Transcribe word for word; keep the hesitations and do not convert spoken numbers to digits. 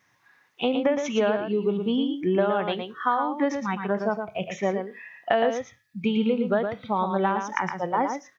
In this year, you will be learning how this Microsoft Excel is dealing with formulas as well as